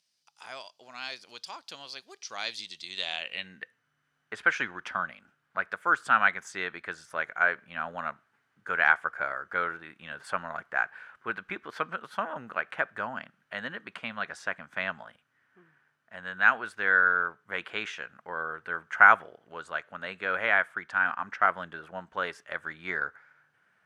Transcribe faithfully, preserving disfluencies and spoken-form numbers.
I when I would talk to him, I was like, "What drives you to do that?" And especially returning. Like the first time I could see it because it's like I, you know, I want to go to Africa or go to the, you know, somewhere like that. But the people, some some of them like kept going, and then it became like a second family. And then that was their vacation or their travel was like when they go, hey, I have free time. I'm traveling to this one place every year.